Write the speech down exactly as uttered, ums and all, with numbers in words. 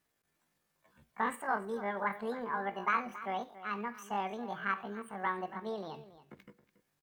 Castro of Beaver was leaning over the balustrade and observing the happenings around the pavilion.